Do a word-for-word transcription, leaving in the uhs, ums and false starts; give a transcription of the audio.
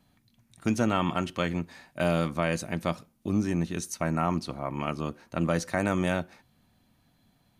Künstlernamen ansprechen, äh, weil es einfach unsinnig ist, zwei Namen zu haben. Also dann weiß keiner mehr,